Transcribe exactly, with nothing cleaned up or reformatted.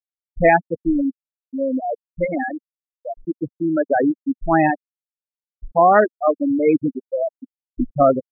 Catastrophe known as PAN, that Fukushima Daiichi plant, part of the major disaster because of